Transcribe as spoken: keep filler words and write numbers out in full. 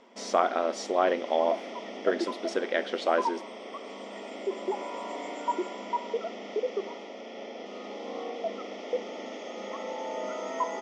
si uh, sliding off during some specific exercises.